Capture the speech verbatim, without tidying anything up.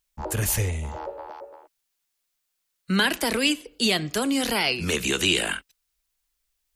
trece. Marta Ruiz y Antonio Ray. Mediodía.